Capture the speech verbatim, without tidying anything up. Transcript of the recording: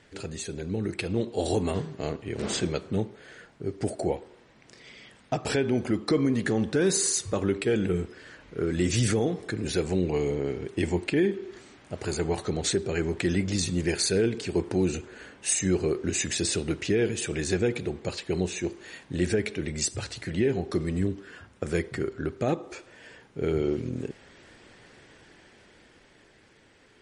Traditionnellement le canon romain, hein, et on sait maintenant euh, pourquoi. Après donc le communicantes, par lequel euh, les vivants que nous avons euh, évoqués, après avoir commencé par évoquer l'Église universelle qui repose sur euh, le successeur de Pierre et sur les évêques, donc particulièrement sur l'évêque de l'Église particulière en communion avec euh, le pape. Euh,